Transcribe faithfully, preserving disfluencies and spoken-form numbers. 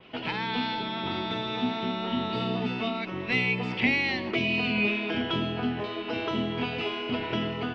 How fucked things can be.